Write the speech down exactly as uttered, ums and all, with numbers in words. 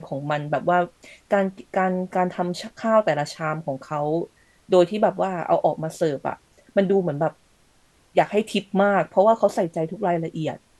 ของมันแบบว่าการการการทำข้าวแต่ละชามของเขาโดยที่แบบว่าเอาออกมาเสิร์ฟอะมันดูเหมือนแบบอยากให้ทิปมากเพราะว่าเขาใส่ใจทุกรายละเอียด